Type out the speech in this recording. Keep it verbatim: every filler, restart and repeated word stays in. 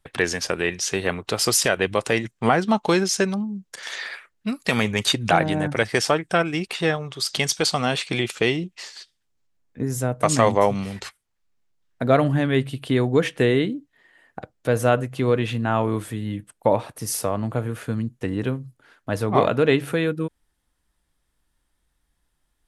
A presença dele seja é muito associada. Aí bota ele com mais uma coisa, você não, não tem uma identidade, né? É, Parece que é só ele tá ali, que é um dos quinhentos personagens que ele fez pra salvar o exatamente. mundo. Agora um remake que eu gostei, apesar de que o original eu vi corte só, nunca vi o filme inteiro, mas eu go- Ó, adorei, foi o do